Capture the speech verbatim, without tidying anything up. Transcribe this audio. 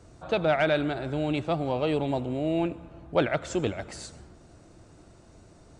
رتب على المأذون فهو غير مضمون، والعكس بالعكس.